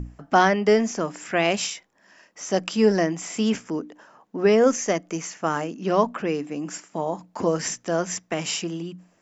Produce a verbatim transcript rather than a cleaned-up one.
Abundance of fresh, succulent seafood will satisfy your cravings for coastal speciality.